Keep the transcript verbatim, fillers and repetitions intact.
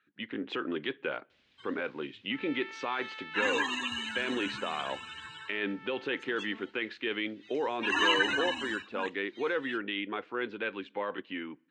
You can certainly get that from Edley's. You can get sides to go, family style, and they'll take care of you for Thanksgiving or on the go or for your tailgate, whatever your need. My friends at Edley's Barbecue